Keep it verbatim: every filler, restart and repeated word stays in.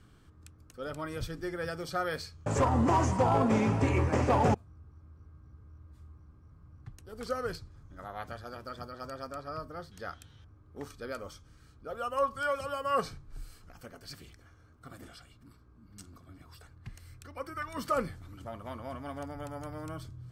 Tú eres Bonnie, yo soy Tigre, ya tú sabes. Somos Bonnie y Tigre. Ya tú sabes. Venga, va, va, atrás, atrás, atrás, atrás, atrás, atrás, atrás, ya. Uf, ya había dos. Ya había dos, tío, ya había dos. Acércate, Sefi. Cómetelos ahí. Como me gustan. Como a ti te gustan. Vámonos, vámonos, vámonos, vámonos, vámonos, vámonos, vámonos.